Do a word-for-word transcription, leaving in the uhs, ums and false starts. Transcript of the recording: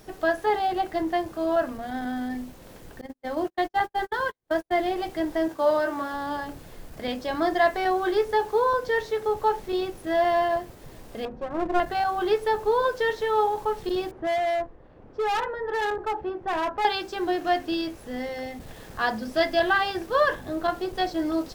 Păsărele cântă în cor, măi, când se urcă ceață nori, păsărele cântă în cor, măi. Trece mândra pe uliță cu ulcior și cu cofiță, trece mândra pe uliță cu ulcior și o cofiță. Ce ai mândră în cofița, apăre ce-n băibătiță, adusă de la izvor în cofiță și în ulcior.